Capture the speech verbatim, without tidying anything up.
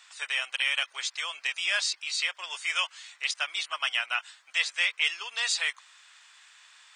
de Andrea era cuestión de días y se ha producido esta misma mañana. Desde el lunes... Eh...